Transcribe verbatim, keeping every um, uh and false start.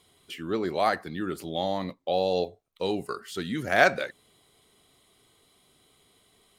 you really liked, and you were just long all over. So you've had that.